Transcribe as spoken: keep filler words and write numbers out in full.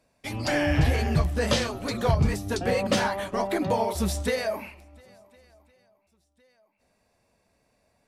King of the hill, we got Mister Big Mac, rocking balls of steel.